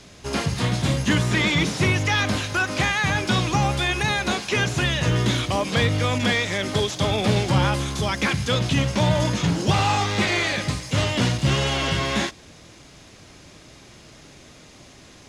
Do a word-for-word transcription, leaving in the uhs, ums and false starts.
You see, she's got the kind of loving and a kissing, I'll make a man go stone wild. So I got to keep on walking.